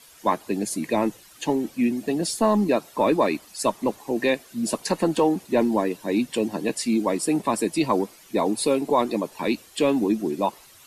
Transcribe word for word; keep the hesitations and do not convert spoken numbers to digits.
劃定嘅時間從原定嘅三日改為十六號嘅二十七分鐘，因為喺進行一次衛星發射之後，有相關嘅物體將會回落。